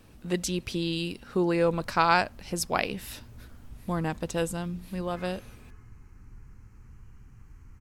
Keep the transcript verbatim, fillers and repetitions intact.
the D P, Julio Macat, his wife. More nepotism. We love it.